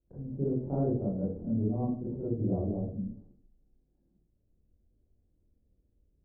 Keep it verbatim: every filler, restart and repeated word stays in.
consider part of it and a non-security guard license.